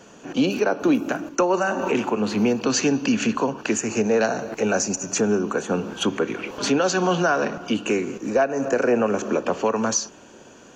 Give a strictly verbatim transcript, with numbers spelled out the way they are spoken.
y gratuita todo el conocimiento científico que se genera en las instituciones de educación superior. Si no hacemos nada y que ganen terreno las plataformas